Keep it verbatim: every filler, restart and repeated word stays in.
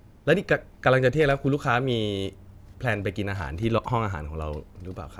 แล้วนี่กำลังจะเที่ยงแล้วคุณลูกค้ามีแพลนไปกินอาหารที่ห้องอาหารของเราหรือเปล่าครับ